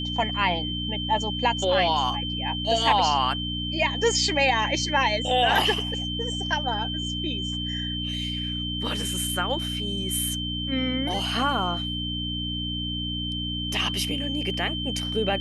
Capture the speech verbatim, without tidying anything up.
von allen. Mit, also Platz oh. eins bei dir. Das oh. habe ich. Ja, das ist schwer, ich weiß. Oh. Ne? Das ist Hammer, das ist fies. Boah, das ist saufies. Mhm. Oha. Da habe ich mir noch nie Gedanken drüber